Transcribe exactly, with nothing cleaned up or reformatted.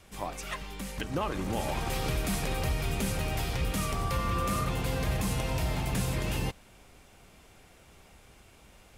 Hot, but not anymore.